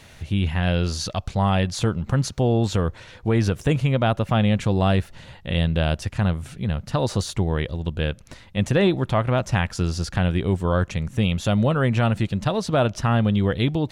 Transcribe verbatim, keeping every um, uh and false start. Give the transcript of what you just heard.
He has applied certain principles or ways of thinking about the financial life, and uh, to kind of, you know, tell us a story a little bit. And today we're talking about taxes as kind of the overarching theme. So I'm wondering, John, if you can tell us about a time when you were able